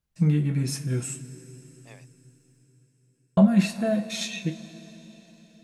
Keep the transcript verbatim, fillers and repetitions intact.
gibi hissediyorsun. Evet. Ama işte şey,